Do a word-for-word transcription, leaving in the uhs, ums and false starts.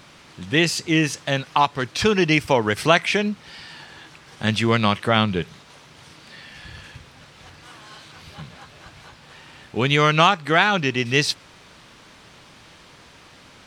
This is an opportunity for reflection, and you are not grounded. When you are not grounded in this